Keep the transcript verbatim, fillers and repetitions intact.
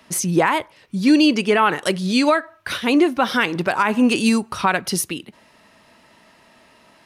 yet, you need to get on it. Like, you are kind of behind, but I can get you caught up to speed.